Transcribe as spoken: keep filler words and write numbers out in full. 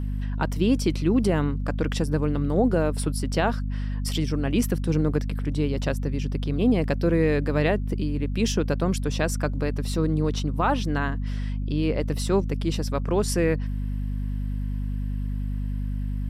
ответить людям, которых сейчас довольно много в соцсетях, среди журналистов тоже много таких людей, я часто вижу такие мнения, которые говорят или пишут о том, что сейчас как бы это все не очень важно, и это все такие сейчас вопросы